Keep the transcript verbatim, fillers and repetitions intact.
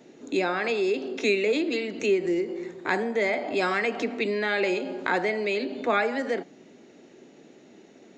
யானையை கிளை வீழ்த்தியது. அந்த யானைக்கு பின்னாலே அதன் மேல் பாய்வதற்கு